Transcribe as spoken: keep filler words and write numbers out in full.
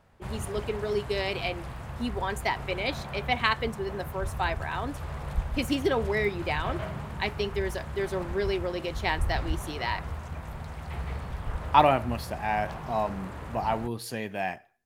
he's looking really good and he wants that finish, if it happens within the first five rounds, because he's going to wear you down, I think there's a, there's a really, really good chance that we see that. I don't have much to add, um, but I will say that